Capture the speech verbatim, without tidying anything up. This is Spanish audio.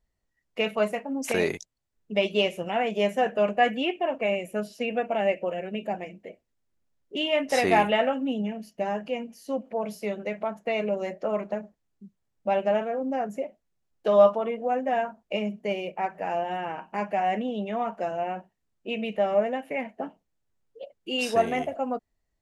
que fuese como que Sí. belleza, una belleza de torta allí, pero que eso sirve para decorar únicamente. Y Sí. entregarle a los niños, cada quien su porción de pastel o de torta, valga la redundancia, toda por igualdad, este, a cada, a cada niño, a cada invitado de la fiesta. Y igualmente Sí. como